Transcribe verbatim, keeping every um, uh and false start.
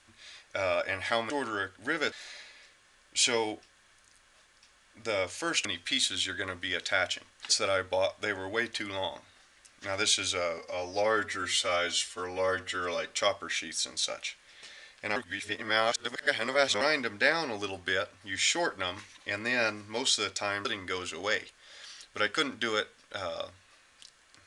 uh, and how much order a rivet. So the first many pieces you're going to be attaching that I bought, they were way too long. Now this is a, a larger size for larger like chopper sheaths and such. And I grind them down a little bit, you shorten them, and then most of the time the splitting goes away. But I couldn't do it uh,